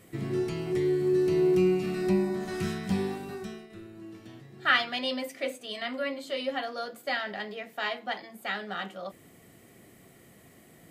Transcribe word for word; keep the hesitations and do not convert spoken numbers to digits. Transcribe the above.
Hi, my name is Christy, and I'm going to show you how to load sound onto your five button sound module.